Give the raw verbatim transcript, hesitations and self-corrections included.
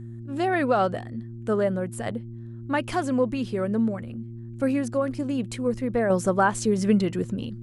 Very well then, the landlord said. My cousin will be here in the morning, for he is going to leave two or three barrels of last year's vintage with me,